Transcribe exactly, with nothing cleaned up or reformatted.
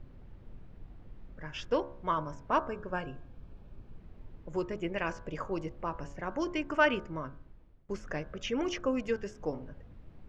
Про что мама с папой говорит. Вот один раз приходит папа с работы и говорит маме: пускай почемучка уйдет из комнаты.